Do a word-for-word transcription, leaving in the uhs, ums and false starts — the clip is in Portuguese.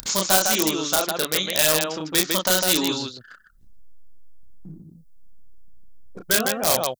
fantasioso, sabe? Também é um filme bem fantasioso. Bem legal.